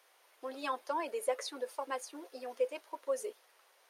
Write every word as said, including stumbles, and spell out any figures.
On l'y entend et des actions de formation y ont été proposées.